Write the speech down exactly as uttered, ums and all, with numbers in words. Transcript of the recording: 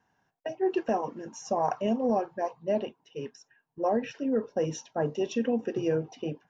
Later developments saw analog magnetic tapes largely replaced by digital video tape